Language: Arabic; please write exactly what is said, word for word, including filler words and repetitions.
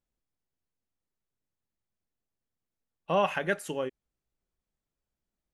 اه، حاجات صغيره.